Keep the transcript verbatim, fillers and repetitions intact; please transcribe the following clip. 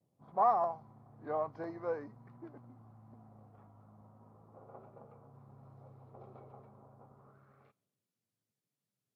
Smile. You're on T V.